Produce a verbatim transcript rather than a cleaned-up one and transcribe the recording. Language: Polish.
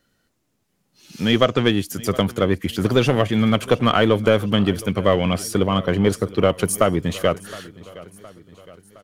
No i warto wiedzieć, co, co tam w trawie piszczy. Zresztą właśnie no, na przykład na Isle of Death będzie występowała u nas Sylwana Kazimierska, która przedstawi ten świat.